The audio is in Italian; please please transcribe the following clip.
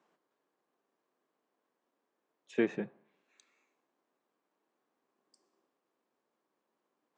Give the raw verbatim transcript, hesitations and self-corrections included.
Sì, sì.